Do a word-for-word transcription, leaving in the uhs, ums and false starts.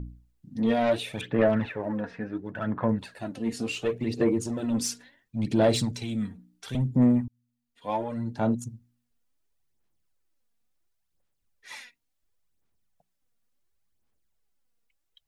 Ja, ich verstehe auch nicht, warum das hier so gut ankommt. Country ist so schrecklich, da geht es immer nur ums, um die gleichen Themen. Trinken, Frauen, tanzen.